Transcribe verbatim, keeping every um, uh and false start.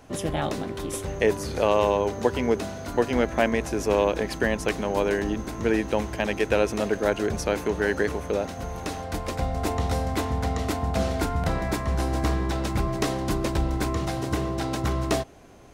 without monkeys. It's uh, working with working with primates is uh, an experience like no other. You really don't kind of get that as an undergraduate, and so I feel very grateful for that.